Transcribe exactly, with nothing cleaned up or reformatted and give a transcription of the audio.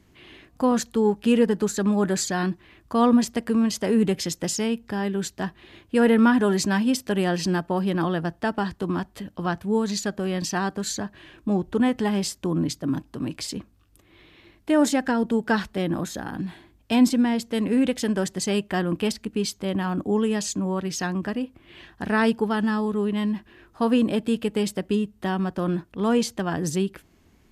koostuu kirjoitetussa muodossaan kolmekymmentäyhdeksän seikkailusta, joiden mahdollisena historiallisena pohjana olevat tapahtumat ovat vuosisatojen saatossa muuttuneet lähes tunnistamattomiksi. Teos jakautuu kahteen osaan. Ensimmäisten yhdeksäntoista seikkailun keskipisteenä on uljas nuori sankari, raikuvanauruinen, hovin etiketeistä piittaamaton, loistava Siegfried.